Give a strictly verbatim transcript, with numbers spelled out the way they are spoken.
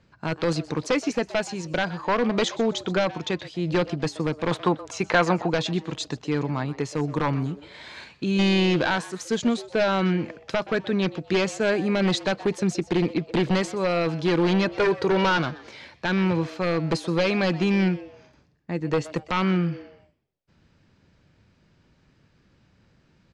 а, този процес и след това си избраха хора. Не беше хубаво, че тогава прочетох и Идиот и бесове. Просто си казвам кога ще ги прочета тия романи. Те са огромни. И аз всъщност това, което ни е по пиеса, има неща, които съм си привнесла в героинята от романа. Там в Бесове има един, айде да е Степан...